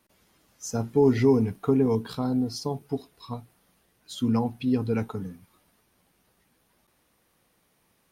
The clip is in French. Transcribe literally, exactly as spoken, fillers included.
Sa peau jaune collée au crâne s'empourpra sous l'empire de la colère.